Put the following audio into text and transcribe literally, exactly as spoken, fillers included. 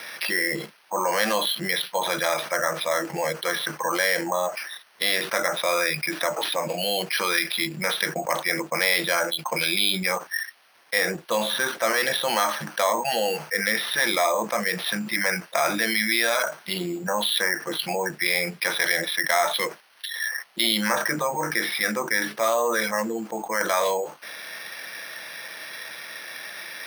que por lo menos mi esposa ya está cansada como de todo este problema, eh, está cansada de que esté apostando mucho, de que no esté compartiendo con ella ni con el niño. Entonces también eso me ha afectado como en ese lado también sentimental de mi vida y no sé pues muy bien qué hacer en ese caso. Y más que todo porque siento que he estado dejando un poco de lado